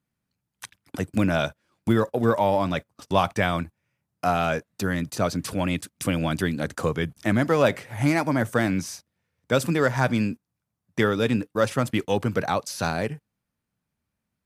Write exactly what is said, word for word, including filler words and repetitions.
like when uh we were we were all on like lockdown uh during twenty twenty, twenty-one during like COVID. And I remember like hanging out with my friends. That was when they were having they were letting restaurants be open but outside.